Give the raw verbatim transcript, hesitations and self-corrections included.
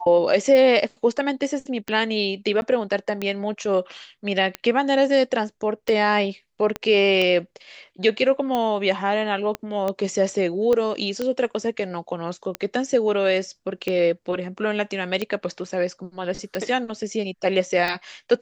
O ese, justamente ese es mi plan y te iba a preguntar también mucho, mira, ¿qué maneras de transporte hay? Porque yo quiero como viajar en algo como que sea seguro y eso es otra cosa que no conozco. ¿Qué tan seguro es? Porque, por ejemplo, en Latinoamérica, pues tú sabes cómo es la situación. No sé si en Italia sea